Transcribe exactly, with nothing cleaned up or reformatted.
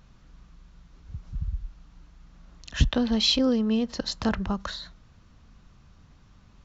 что за сила имеется в starbucks